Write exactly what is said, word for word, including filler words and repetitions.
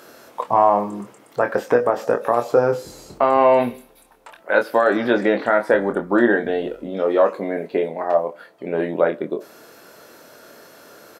um, like a step-by-step process? Um, as far as you just get in contact with the breeder, and then, you know, y'all communicating on how, you know, you like to go.